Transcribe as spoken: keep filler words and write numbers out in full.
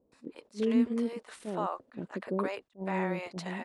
Its loomed through the fog like a great barrier to her